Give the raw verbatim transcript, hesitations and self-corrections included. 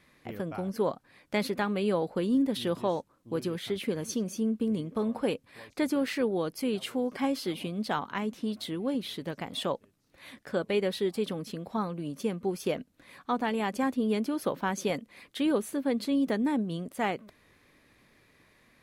一份工作，但是当没有回音的时候，我就失去了信心，濒临崩溃。这就是我最初开始寻找 I T 职位时的感受。可悲的是，这种情况屡见不鲜。澳大利亚家庭研究所发现，只有四分之一的难民在